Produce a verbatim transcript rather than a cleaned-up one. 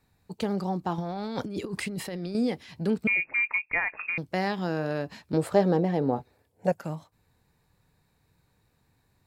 aucun grand-parent, ni aucune famille. Donc, mon père, euh, mon frère, ma mère et moi. D'accord.